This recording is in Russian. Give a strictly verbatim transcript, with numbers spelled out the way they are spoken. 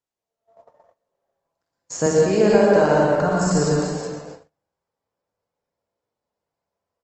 София Ротару концерт.